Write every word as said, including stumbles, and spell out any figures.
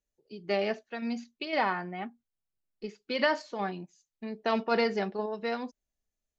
ideias para me inspirar, né? Inspirações. Então, por exemplo, eu vou ver um